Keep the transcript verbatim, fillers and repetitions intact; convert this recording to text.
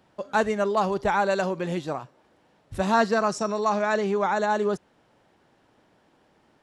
أذن الله تعالى له بالهجرة، فهاجر صلى الله عليه وعلى آله وسلم